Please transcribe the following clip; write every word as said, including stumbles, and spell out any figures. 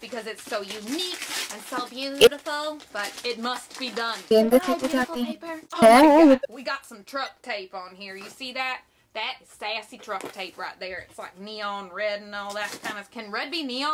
because it's so unique and so beautiful, but it must be done. Oh, beautiful paper. Oh my God, we got some truck tape on here. You see that? That is sassy truck tape right there. It's like neon red and all that kind of. Can red be neon?